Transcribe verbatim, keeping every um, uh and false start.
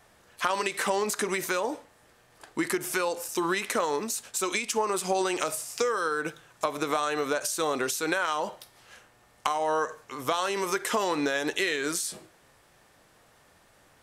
How many cones could we fill? We could fill three cones, so each one was holding a third of the volume of that cylinder. So now, our volume of the cone then is